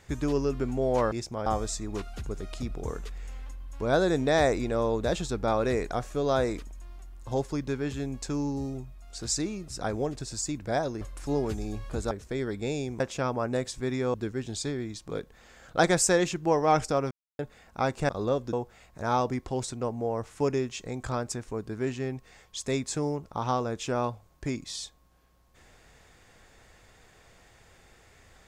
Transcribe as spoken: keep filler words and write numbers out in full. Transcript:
to do a little bit more, obviously with with a keyboard. But other than that, you know, that's just about it. I feel like hopefully Division two succeeds. I wanted to succeed badly, fluently, because my favorite game. Catch out my next video, Division series. But like I said, it's your boy Rockstar. I can't I love the show, and I'll be posting up more footage and content for Division. Stay tuned. I'll holla at y'all. Peace.